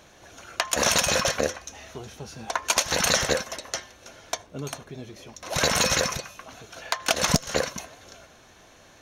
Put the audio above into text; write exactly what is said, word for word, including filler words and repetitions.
Il faudrait que je fasse un autre circuit d'injection.